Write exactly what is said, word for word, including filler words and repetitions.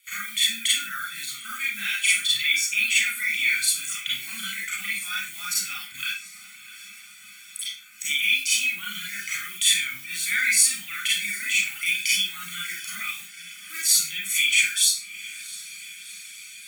ProTune Tuner is a perfect match for today's H F radios with up to one hundred twenty-five watts of output. The A T one hundred Pro two is very similar to the original A T one hundred Pro, with some new features.